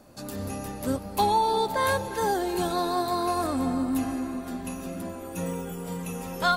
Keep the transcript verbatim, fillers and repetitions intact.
The old and the young.